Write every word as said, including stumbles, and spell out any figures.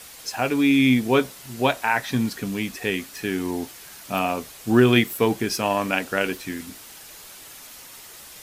is how do we, what, what actions can we take to uh, really focus on that gratitude?